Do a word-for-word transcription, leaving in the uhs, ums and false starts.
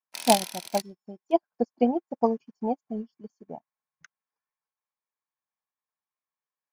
отличается от позиции тех, кто стремится получить место лишь для себя.